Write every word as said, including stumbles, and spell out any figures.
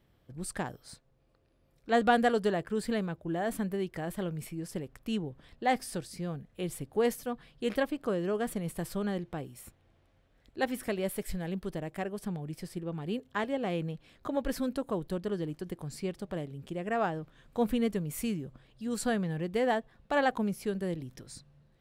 buscados. Las bandas Los de la Cruz y la Inmaculada están dedicadas al homicidio selectivo, la extorsión, el secuestro y el tráfico de drogas en esta zona del país. La Fiscalía Seccional imputará cargos a Mauricio Silva Marín, alias La N, como presunto coautor de los delitos de concierto para delinquir agravado, con fines de homicidio y uso de menores de edad para la comisión de delitos.